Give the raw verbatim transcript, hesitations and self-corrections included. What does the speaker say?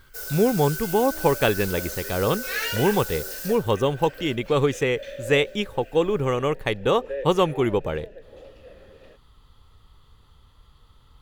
মোৰ মনটো বৰ ফৰকাল যেন লাগিছে কাৰণ মোৰ মতে মোৰ হজম শক্তি এনেকুৱা হৈছে যে ই সকলো ধৰণৰ খাদ্য হজম কৰিব পাৰে।